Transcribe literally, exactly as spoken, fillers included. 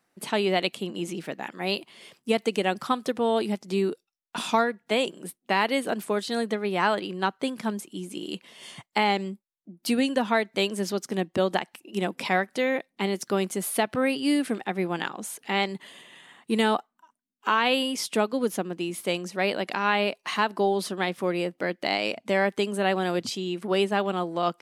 tell you that it came easy for them, right? You have to get uncomfortable. You have to do hard things. That is unfortunately the reality. Nothing comes easy. And doing the hard things is what's going to build that, you know, character, and it's going to separate you from everyone else. And, you know, I struggle with some of these things, right? Like I have goals for my fortieth birthday. There are things that I want to achieve, ways I want to look.